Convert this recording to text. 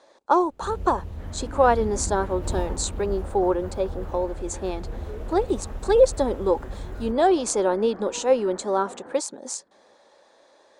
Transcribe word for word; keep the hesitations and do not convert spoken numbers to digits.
"Oh, Papa!" she cried in a startled tone, springing forward and taking hold of his hand. "Please, please don't look. You know you said I need not show you until after Christmas."